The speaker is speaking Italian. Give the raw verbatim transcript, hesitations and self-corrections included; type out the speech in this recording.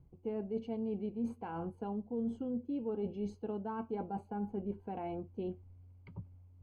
che a decenni di distanza un consuntivo registrò dati abbastanza differenti.